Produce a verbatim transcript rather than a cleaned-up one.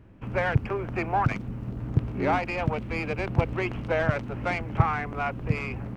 There Tuesday morning. The idea would be that it would reach there at the same time that the